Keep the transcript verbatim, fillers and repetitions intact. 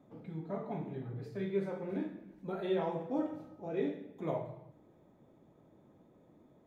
Q का complement. इस तरीके से अपन ने ए आउटपुट और ए क्लॉक